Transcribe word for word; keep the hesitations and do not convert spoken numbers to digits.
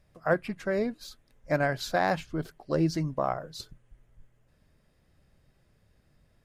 architraves and are sashed with glazing bars.